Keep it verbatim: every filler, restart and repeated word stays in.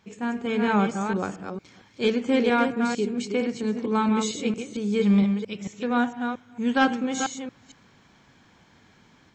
seksen TL artısı var. elli TL artmış, yetmiş TL'sini kullanmış, eksi yirmi eksisi var. yüz altmış